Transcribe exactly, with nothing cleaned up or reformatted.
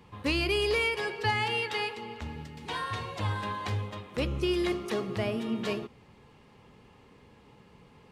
Pretty little baby, pretty little baby.